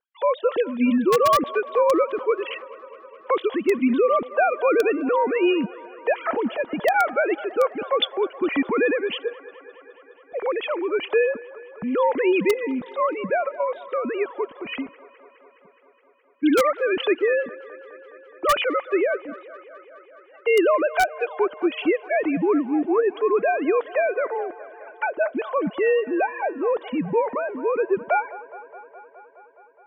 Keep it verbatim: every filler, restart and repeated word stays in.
پاسخ ویلدورانت به سوالات خودش پاسخی که ویلدورانت در قالب نامه‌ای به همون کسی که اول کتاب میخواست خودکشی کنه نوشته. اونش هم گذاشته نامه‌ای به انسانی در آستانه خودکشی. ویلدورانت نوشته که ناشناخته عزیز، اعلام قصد خودکشی قریب الوقوع تو رو دریافت کردم و ازت میخوام که لحظاتی با من وارد بحث